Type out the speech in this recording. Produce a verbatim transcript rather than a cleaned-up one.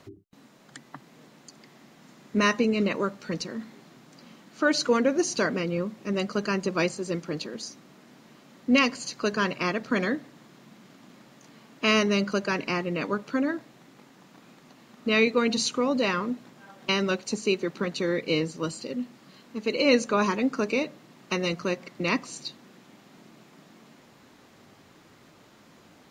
Mapping a network printer. First, go under the Start menu and then click on Devices and Printers. Next, click on Add a Printer and then click on Add a Network Printer. Now you're going to scroll down and look to see if your printer is listed. If it is, go ahead and click it and then click Next.